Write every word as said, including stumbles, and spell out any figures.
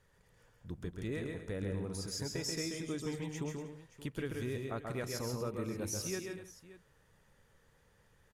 do P P, o P L número sessenta e seis de dois mil e vinte e um, que prevê a criação da Delegacia